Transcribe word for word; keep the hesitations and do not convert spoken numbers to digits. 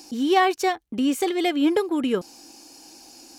ഈ ആഴ്ച ഡീസൽ വില വീണ്ടും കൂടിയോ?